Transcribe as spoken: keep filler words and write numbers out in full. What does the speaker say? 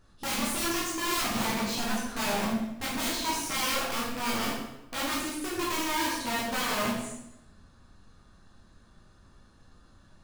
He had so much more hair than she was common, but much her soul and hair, and was a super master of words.